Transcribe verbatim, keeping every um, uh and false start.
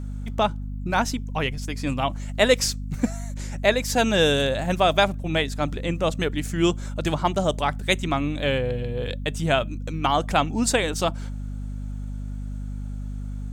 Nasib, og oh, jeg kan slet ikke sige hans navn. Alex. Alex, han, øh, han var i hvert fald problematisk, og han endte også med at blive fyret, og det var ham, der havde bragt rigtig mange øh, af de her meget klamme udtalelser.